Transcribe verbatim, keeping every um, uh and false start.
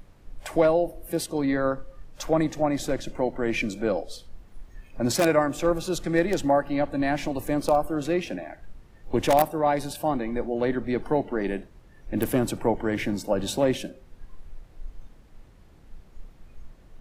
twelve fiscal year twenty twenty-six appropriations bills. And the Senate Armed Services Committee is marking up the National Defense Authorization Act, which authorizes funding that will later be appropriated in defense appropriations legislation.